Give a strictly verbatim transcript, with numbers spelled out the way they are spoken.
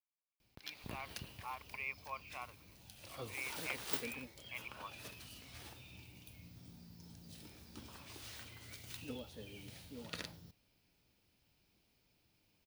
These sharks are prey for sharks, oh, rays, and sea animals. Luas eh, luas.